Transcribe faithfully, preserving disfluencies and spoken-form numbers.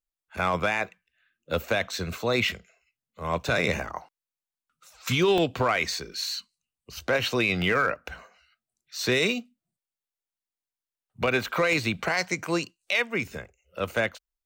how that affects inflation. I'll tell you how. Fuel prices, especially in Europe. See? But it's crazy. Practically everything affects